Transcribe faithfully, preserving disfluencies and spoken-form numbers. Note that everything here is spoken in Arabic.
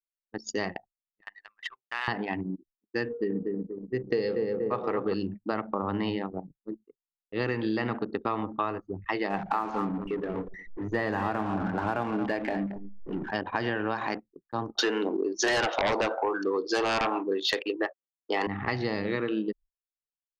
بس يعني لمّا شُفتها يعني زاد زدت فخر بالحضارة الفرعونية غير اللي أنا كنت فاهمه خالص حاجة أعظم من كده، وإزاي الهرم الهرم ده كان الح الحجر الواحد كام طِن وإزاي رفعوه ده كُلّه وإزاي الهرم بالشكل ده، يعني حاجة غير ال